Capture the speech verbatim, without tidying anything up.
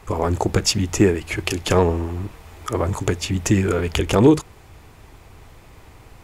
pour avoir une compatibilité avec quelqu'un, avoir une compatibilité avec quelqu'un d'autre.